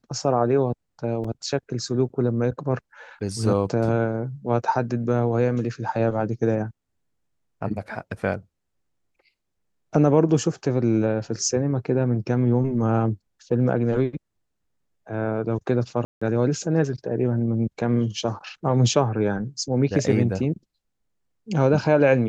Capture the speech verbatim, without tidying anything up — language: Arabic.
هتأثر عليه وهت... وهتشكل سلوكه لما يكبر، وهت... بالظبط. وهتحدد بقى هو هيعمل ايه في الحياة بعد كده يعني. عندك حق فعلا. انا برضو شفت في ال... في السينما كده من كام يوم آه، فيلم اجنبي. آه، لو كده اتفرج عليه، هو لسه نازل تقريبا من كام شهر او من شهر يعني، اسمه ميكي ده ايه ده؟ سبعتاشر. هو ده خيال علمي.